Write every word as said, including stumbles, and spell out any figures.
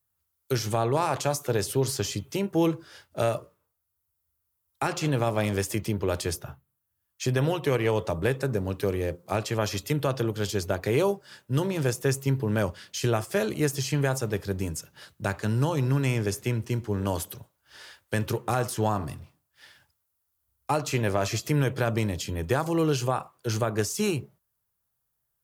își va lua această resursă și timpul, uh, altcineva va investi timpul acesta. Și de multe ori e o tabletă, de multe ori e altceva și știm toate lucrurile acestea. Dacă eu nu-mi investesc timpul meu, și la fel este și în viața de credință, dacă noi nu ne investim timpul nostru pentru alți oameni, altcineva, și știm noi prea bine cine, diavolul își va, își va găsi